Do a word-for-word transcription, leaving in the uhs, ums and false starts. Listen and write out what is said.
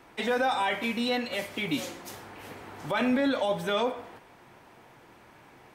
measure the R T D and F T D. One will observe